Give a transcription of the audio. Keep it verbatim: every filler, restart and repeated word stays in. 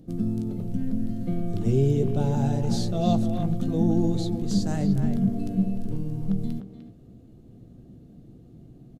Lay your body soft and close beside me.